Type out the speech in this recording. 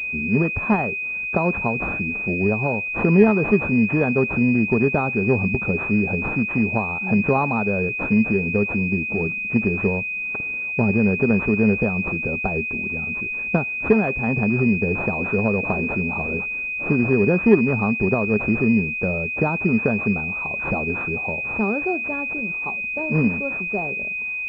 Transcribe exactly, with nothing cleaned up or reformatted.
因为太高潮起伏，然后什么样的事情你居然都经历过，就大家觉得说很不可思议，很戏剧化，很 drama 的情节你都经历过，就觉得说哇，真的这本书真的非常值得拜读这样子。那先来谈一谈就是你的小时候的环境好了，是不是？我在书里面好像读到说，其实你的家境算是蛮好，小的时候。小的时候家境好，但是说实在的，